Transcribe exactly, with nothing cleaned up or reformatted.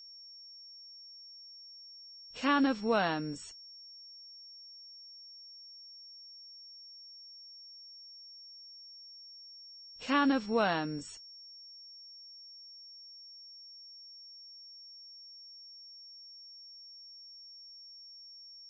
Can of worms. Can of worms.